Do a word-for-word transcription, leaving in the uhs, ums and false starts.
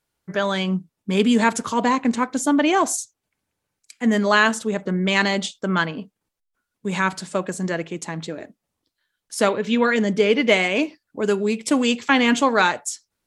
billing, maybe you have to call back and talk to somebody else. And then last, we have to manage the money. We have to focus and dedicate time to it. So if you are in the day-to-day or the week-to-week financial rut,